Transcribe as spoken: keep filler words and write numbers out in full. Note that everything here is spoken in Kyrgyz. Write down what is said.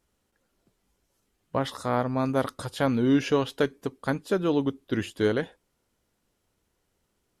Баш каармандар качан өбүшө баштайт деп канча жолу күттүрүштү эле.